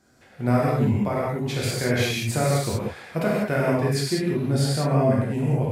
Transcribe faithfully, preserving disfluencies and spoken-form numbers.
v Národním parku České Švýcarsko. A tak tematicky tu dneska máme knihu